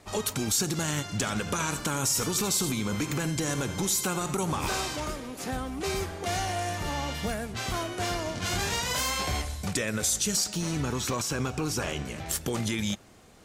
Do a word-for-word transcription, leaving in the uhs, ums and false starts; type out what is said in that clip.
Od půl sedmé Dan Bárta s rozhlasovým big bandem Gustava Broma. Den s Českým rozhlasem Plzeň v pondělí